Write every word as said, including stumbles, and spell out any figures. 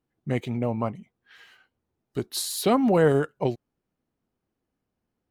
making no money. But somewhere